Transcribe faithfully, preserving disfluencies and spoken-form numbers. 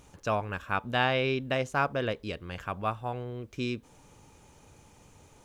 จองนะครับได้ได้ทราบรายละเอียดไหมครับว่าห้องที่